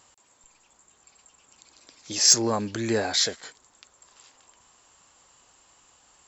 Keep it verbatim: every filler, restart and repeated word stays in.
ислам бляшек